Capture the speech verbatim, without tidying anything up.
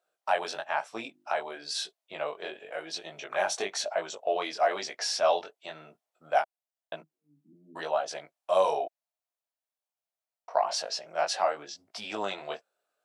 I was an athlete. I was, you know, I was in gymnastics. I was always, I always excelled in that, and realizing, oh, processing, that's how I was dealing with